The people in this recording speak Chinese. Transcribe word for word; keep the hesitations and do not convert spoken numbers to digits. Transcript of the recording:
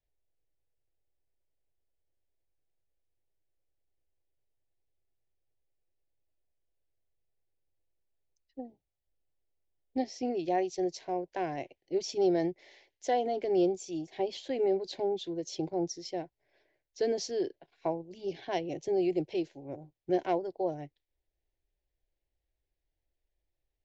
对。那心理压力真的超大哎，尤其你们在那个年纪还睡眠不充足的情况之下，真的是好厉害呀，真的有点佩服了，能熬得过来。